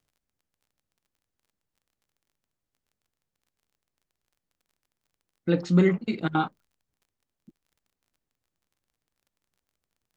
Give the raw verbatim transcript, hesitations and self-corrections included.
Flexibility, हाँ।